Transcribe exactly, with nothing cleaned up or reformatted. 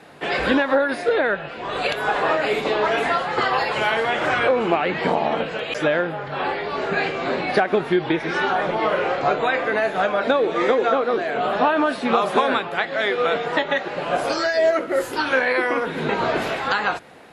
You never heard of Slayer? Oh my god. Slayer. Jackal-fueled bassist. I'm quite pronounced how much No, no, no, no. Slayer. How much do you love Slayer? I'll pull my dick out, but... Slayer! Slayer! I have